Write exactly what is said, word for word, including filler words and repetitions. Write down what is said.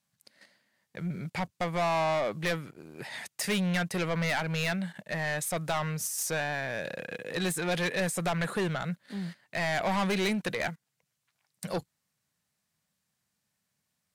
Pappa var, blev tvingad till att vara med i armén, eh, Saddams, eh, eller Saddam-regimen. Mm. Eh, och han ville inte det. Och